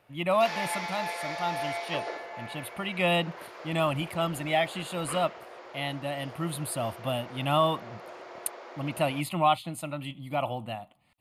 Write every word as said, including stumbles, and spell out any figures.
You know what? There's sometimes sometimes there's Chip, and Chip's pretty good, you know, and he comes and he actually shows up and uh, and proves himself. But you know, let me tell you, Eastern Washington, sometimes you, you got to hold that.